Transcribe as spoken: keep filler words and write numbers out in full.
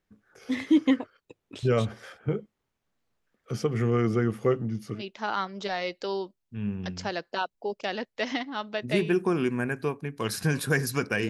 Ja, das hat mich aber sehr gefreut, mit dir zu reden. मीठा आम जाए तो हम्म। अच्छा लगता है। आपको क्या लगता है? आप जी बताइए। बिल्कुल, मैंने तो अपनी पर्सनल चॉइस बताई